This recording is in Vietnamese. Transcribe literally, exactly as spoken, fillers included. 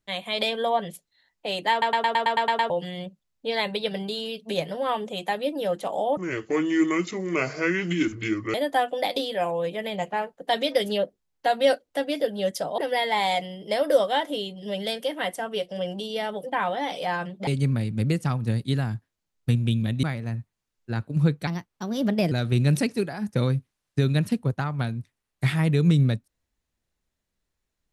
này hay đêm luôn. Thì tao tao tao tao tao tao tao như là bây giờ mình đi biển đúng không, thì tao biết nhiều chỗ nè, coi như nói chung là hai cái địa điểm đấy là tao cũng đã đi rồi, cho nên là tao tao biết được nhiều, tao biết tao biết được nhiều chỗ. Nên ra là nếu được á thì mình lên kế hoạch cho việc mình đi uh, Vũng Tàu với lại uh, Ê, nhưng mày mày biết sao không trời, ý là mình mình mà đi vậy là là cũng hơi căng. Ông nghĩ vấn đề là vì ngân sách trước đã, trời ơi, giờ ngân sách của tao mà cả hai đứa mình mà